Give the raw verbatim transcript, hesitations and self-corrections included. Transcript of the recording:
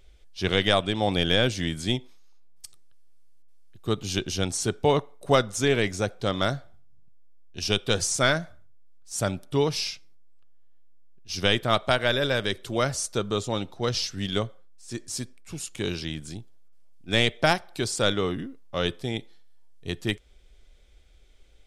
J'ai regardé mon élève, je lui ai dit « Écoute, je, je ne sais pas quoi te dire exactement. Je te sens, ça me touche. Je vais être en parallèle avec toi. Si tu as besoin de quoi, je suis là. » C'est, c'est tout ce que j'ai dit. L'impact que ça a eu a été, été